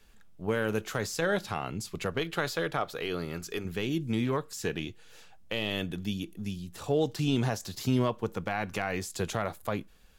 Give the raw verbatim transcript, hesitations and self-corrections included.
where the Triceratons, which are big Triceratops aliens, invade New York City, and the the whole team has to team up with the bad guys to try to fight